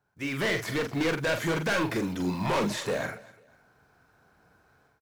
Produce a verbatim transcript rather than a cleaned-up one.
Die Welt wird mir dafür danken, du Monster!